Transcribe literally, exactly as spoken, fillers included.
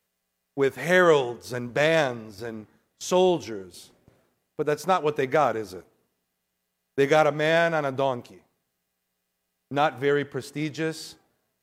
with heralds and bands and soldiers. But that's not what they got, is it? They got a man on a donkey. Not very prestigious,